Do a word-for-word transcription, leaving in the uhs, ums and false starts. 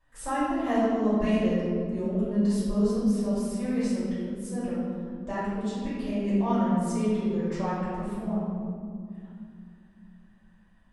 Simon had well abated, the old men disposed themselves seriously to consider that which it became the honor and safety of their tribe to perform.